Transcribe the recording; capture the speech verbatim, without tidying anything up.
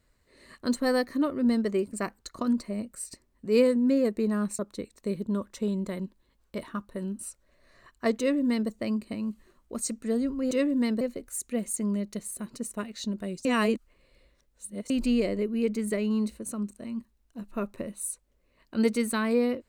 And while I cannot remember the exact context, they may have been a subject they had not trained in. It happens. I do remember thinking, what a brilliant way I do remember of expressing their dissatisfaction about it. Yeah, it's the idea that we are designed for something, a purpose, and the desire